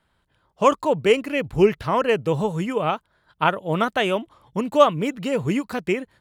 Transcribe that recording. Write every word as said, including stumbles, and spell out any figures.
ᱦᱚᱲ ᱠᱚ ᱵᱮᱝᱠ ᱨᱮ ᱵᱷᱩᱞ ᱴᱷᱟᱶ ᱨᱮ ᱫᱚᱦᱚ ᱦᱩᱭᱩᱜᱼᱟ ᱟᱨ ᱚᱱᱟ ᱛᱟᱭᱚᱢ ᱩᱱᱠᱩᱣᱟᱜ ᱢᱤᱫ ᱜᱮ ᱦᱩᱭᱩᱜ ᱠᱷᱟᱹᱛᱤᱨ